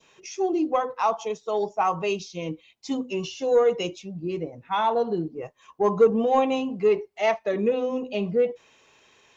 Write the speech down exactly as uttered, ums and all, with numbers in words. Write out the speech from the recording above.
truly work out your soul salvation to ensure that you get in. Hallelujah. Well, good morning, good afternoon, and good